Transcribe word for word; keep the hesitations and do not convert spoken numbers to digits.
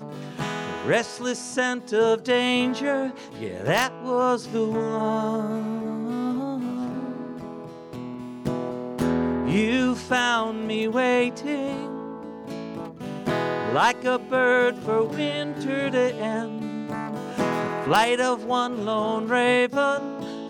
The restless scent of danger, yeah, that was the one. You found me waiting like a bird for winter to end. The flight of one lone raven